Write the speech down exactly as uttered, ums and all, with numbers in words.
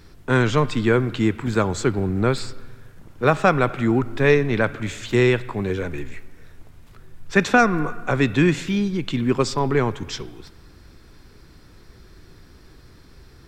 Un gentilhomme qui épousa en secondes noces la femme la plus hautaine et la plus fière qu'on ait jamais vue. Cette femme avait deux filles qui lui ressemblaient en toutes choses.